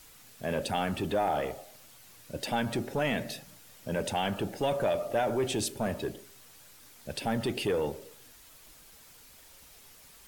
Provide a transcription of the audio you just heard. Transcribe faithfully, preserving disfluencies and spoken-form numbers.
and a time to die, a time to plant, and a time to pluck up that which is planted, a time to kill,